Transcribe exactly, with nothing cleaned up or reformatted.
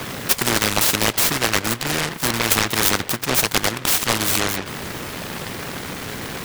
Trovem la sinopsi de la Bíblia i molts altres articles acadèmics religiosos.